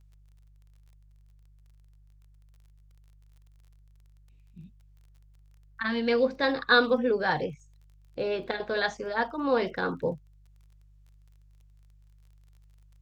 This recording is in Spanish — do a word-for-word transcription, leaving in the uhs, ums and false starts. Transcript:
A mí me gustan ambos lugares, eh, tanto la ciudad como el campo.